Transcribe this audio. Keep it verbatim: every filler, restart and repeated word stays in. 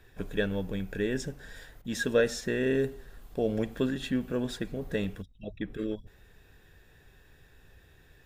criando uma boa empresa, isso vai ser, pô, muito positivo para você com o tempo. Só que pelo,